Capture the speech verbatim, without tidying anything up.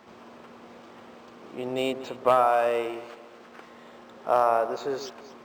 You need to buy, uh, this is